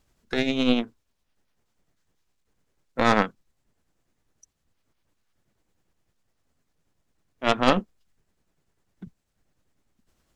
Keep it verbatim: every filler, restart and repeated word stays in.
Tem. Ah, aham.